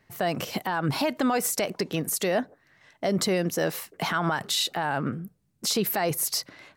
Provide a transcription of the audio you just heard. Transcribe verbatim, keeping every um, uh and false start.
I think, um, had the most stacked against her in terms of how much um, she faced